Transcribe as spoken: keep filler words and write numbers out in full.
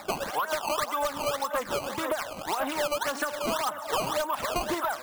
وتخرج وهي متجددة وهي متشطرة وهي محتجبة.